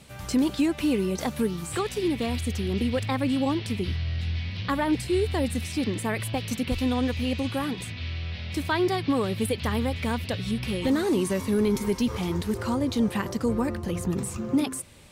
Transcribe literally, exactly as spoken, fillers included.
To make your period a breeze, go to university and be whatever you want to be. Around two-thirds of students are expected to get a non-repayable grant. To find out more, visit direct gov dot U K. The nannies are thrown into the deep end with college and practical work placements. Next.